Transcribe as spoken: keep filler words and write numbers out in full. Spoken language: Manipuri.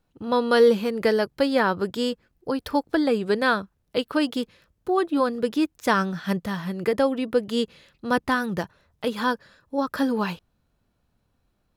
ꯃꯃꯜ ꯍꯦꯟꯒꯠꯂꯛꯄ ꯌꯥꯕꯒꯤ ꯑꯣꯏꯊꯣꯛꯄ ꯂꯩꯕꯅ ꯑꯩꯈꯣꯏꯒꯤ ꯄꯣꯠ ꯌꯣꯟꯕꯒꯤ ꯆꯥꯡ ꯍꯟꯊꯍꯟꯒꯗꯧꯔꯤꯕꯒꯤ ꯃꯇꯥꯡꯗ ꯑꯩꯍꯥꯛ ꯋꯥꯈꯜ ꯋꯥꯏ ꯫